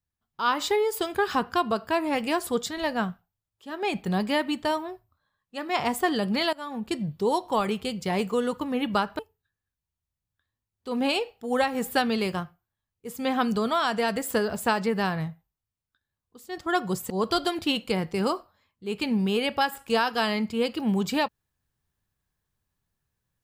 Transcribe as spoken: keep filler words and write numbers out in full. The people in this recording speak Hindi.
आशा ये सुनकर हक्का बक्का रह गया और सोचने लगा, क्या मैं इतना गया बीता हूँ, या मैं ऐसा लगने लगा हूँ कि दो कौड़ी के जाई गोलों को मेरी बात पर तुम्हें पूरा हिस्सा मिलेगा, इसमें हम दोनों आधे आधे साझेदार हैं। उसने थोड़ा गुस्से, वो तो तुम ठीक कहते हो, लेकिन मेरे पास क्या गारंटी है कि मुझे